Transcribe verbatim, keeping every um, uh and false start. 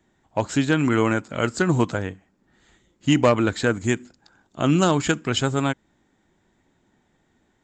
Oxygen मिळवण्यात अडचण होत आहे. ही बाब लक्षात घेत अन्न औषध प्रशासना